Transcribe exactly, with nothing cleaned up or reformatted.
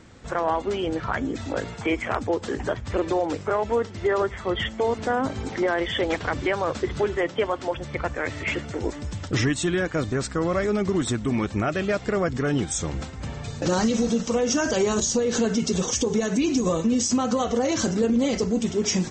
Правовые механизмы здесь работают да, с трудом. Пробуют сделать хоть что-то для решения проблемы, используя те возможности, которые существуют. Жители Казбекского района Грузии думают, надо ли открывать границу. Да, они будут проезжать, а я своих родителей, чтобы я видела, не смогла проехать, для меня это будет очень